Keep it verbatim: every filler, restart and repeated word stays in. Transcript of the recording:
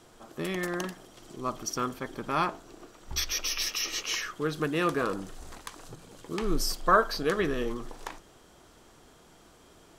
Up there. Love the sound effect of that. Where's my nail gun? Ooh, sparks and everything.